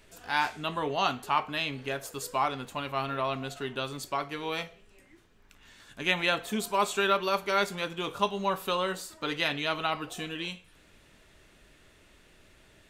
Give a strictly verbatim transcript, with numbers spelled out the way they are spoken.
At number one, top name gets the spot in the twenty-five hundred dollar mystery dozen spot giveaway. Again, we have two spots straight up left, guys, and we have to do a couple more fillers. But again, you have an opportunity